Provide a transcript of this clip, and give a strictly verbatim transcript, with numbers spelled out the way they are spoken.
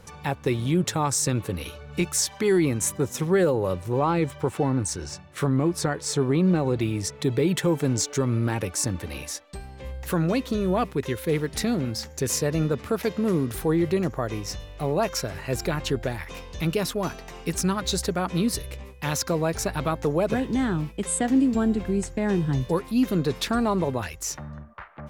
At the Utah Symphony, experience the thrill of live performances from Mozart's serene melodies to Beethoven's dramatic symphonies. From waking you up with your favorite tunes to setting the perfect mood for your dinner parties, Alexa has got your back. And guess what? It's not just about music. Ask Alexa about the weather. Right now, it's seventy-one degrees Fahrenheit. Or even to turn on the lights.